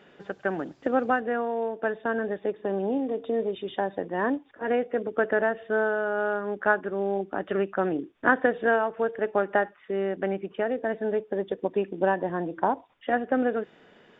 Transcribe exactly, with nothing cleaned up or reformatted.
săptămâni. Este vorba de o persoană de sex feminin de cincizeci și șase de ani, care este bucătăreasă în cadrul acelui cămin. Astăzi au fost recoltați beneficiarii, care sunt doisprezece copii cu grad de handicap și așteptăm rezultate.